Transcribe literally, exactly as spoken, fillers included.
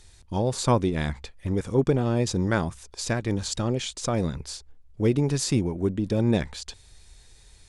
All saw the act, and with open eyes and mouth sat in astonished silence, waiting to see what would be done next.